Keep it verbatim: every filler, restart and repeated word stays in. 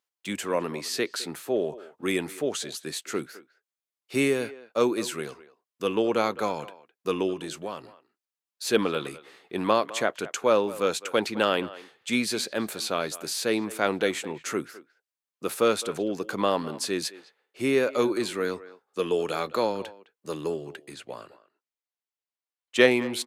Deuteronomy six and four reinforces this truth. Hear, O Israel, the Lord our God, the Lord is one. Similarly, in Mark chapter twelve, verse twenty-nine, Jesus emphasized the same foundational truth. The first of all the commandments is, Hear, O Israel, the Lord our God, the Lord is one. James